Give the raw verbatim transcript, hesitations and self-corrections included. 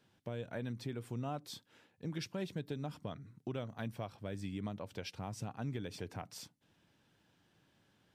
Bei einem Telefonat, im Gespräch mit den Nachbarn oder einfach, weil sie jemand auf der Straße angelächelt hat.